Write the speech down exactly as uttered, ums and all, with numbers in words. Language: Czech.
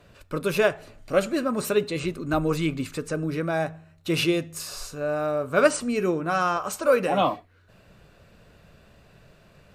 Protože proč bychom museli těžit na mořích, když přece můžeme těžit ve vesmíru, na asteroidech? Ano.